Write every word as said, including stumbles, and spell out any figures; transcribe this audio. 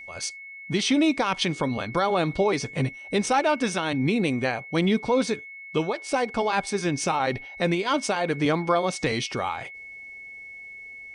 This unique option from Limbrella employs an inside-out design, meaning that when you close it, the wet side collapses inside and the outside of the umbrella stays dry.